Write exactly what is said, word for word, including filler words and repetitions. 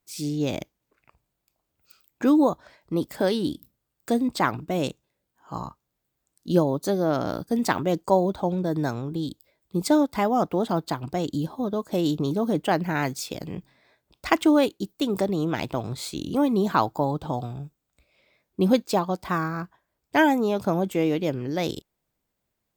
鸡耶。如果你可以跟长辈、哦、有这个跟长辈沟通的能力，你知道台湾有多少长辈以后都可以你都可以赚他的钱，他就会一定跟你买东西，因为你好沟通，你会教他。当然你有可能会觉得有点累，